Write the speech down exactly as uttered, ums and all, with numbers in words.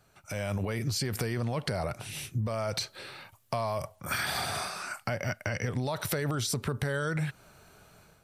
and wait and see if they even looked at it. But uh, I, I, luck favors the prepared.